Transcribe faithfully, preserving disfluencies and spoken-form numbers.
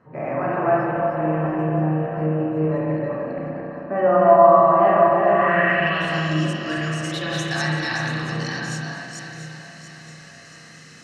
Que bueno, igual si no se pero era como